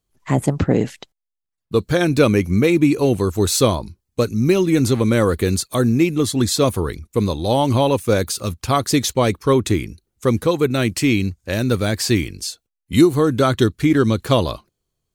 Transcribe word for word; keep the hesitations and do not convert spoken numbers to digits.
has improved. The pandemic may be over for some, but millions of Americans are needlessly suffering from the long-haul effects of toxic spike protein from COVID nineteen and the vaccines. You've heard Doctor Peter McCullough.